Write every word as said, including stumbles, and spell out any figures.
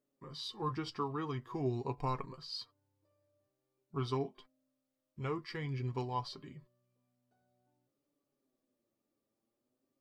or just a really cool Apotamus. Result: no change in velocity.